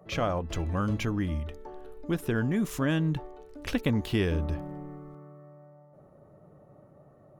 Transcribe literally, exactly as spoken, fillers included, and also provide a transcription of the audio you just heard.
child to learn to read with their new friend, Clickin' Kid.